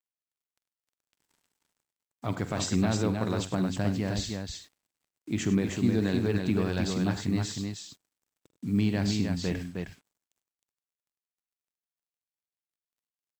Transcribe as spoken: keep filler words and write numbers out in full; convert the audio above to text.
Aunque fascinado, Aunque fascinado por las por pantallas, pantallas y sumergido en el vértigo de las imágenes, imágenes mira, mira sin ver. ver.